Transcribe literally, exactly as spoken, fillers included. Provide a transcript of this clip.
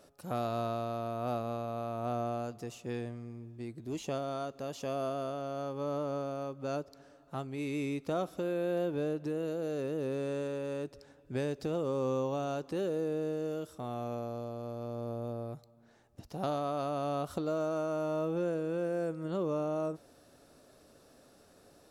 קדשם בקדושת השבת המתאחדת בתורתך. פתח להם לבב